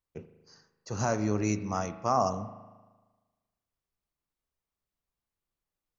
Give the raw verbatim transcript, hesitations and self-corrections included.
to have you read my palm.